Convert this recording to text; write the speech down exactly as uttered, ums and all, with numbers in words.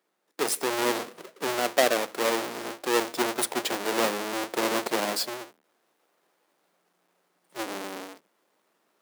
esté en un aparato ahí todo el tiempo escuchándolo a uno, todo lo que hace.